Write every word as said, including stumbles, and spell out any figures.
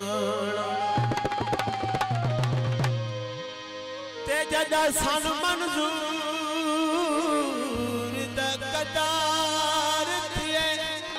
ते जदा सन मंजूर दा कदार थिए